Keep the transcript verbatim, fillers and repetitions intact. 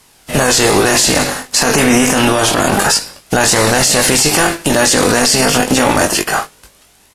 La geodèsia s'ha dividit en dues branques: la geodèsia física i la geodèsia geomètrica.